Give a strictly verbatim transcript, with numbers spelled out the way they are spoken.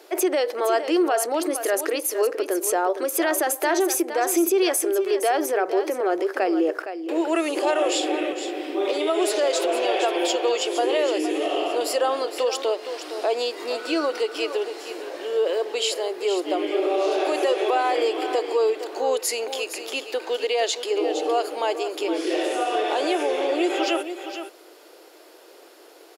Эти дают молодым возможность раскрыть свой потенциал. Мастера со стажем всегда с интересом наблюдают за работой молодых коллег. Уровень хороший. Я не могу сказать, что мне там что-то очень понравилось, но все равно то, что они не делают какие-то, обычно делают там какой-то балик такой куценький, какие-то кудряшки лохматенькие. Они, у них уже